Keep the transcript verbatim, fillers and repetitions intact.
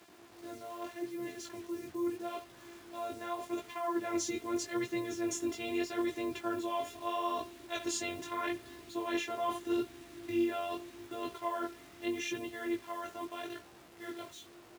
Everything is completely booted up. Uh, now for the power down sequence, everything is instantaneous. Everything turns off uh, at the same time. So I shut off the the uh, the car, and you shouldn't hear any power thump either. Here it goes.